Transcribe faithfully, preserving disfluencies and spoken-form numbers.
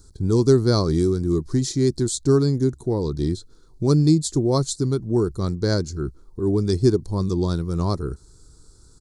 To know their value and to appreciate their sterling good qualities, one needs to watch them at work on badger or when they hit upon the line of an otter.